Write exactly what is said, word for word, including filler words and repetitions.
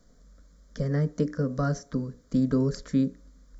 Can I Take A Bus to Dido Street